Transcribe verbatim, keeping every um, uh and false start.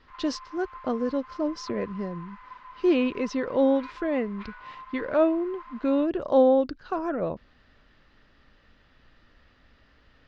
Just look a little closer at him. He is your old friend, your own good old Karl.